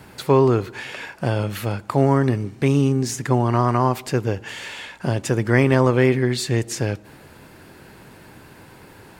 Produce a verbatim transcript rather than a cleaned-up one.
It's full of of uh, corn and beans going on off to the uh, to the grain elevators. It's a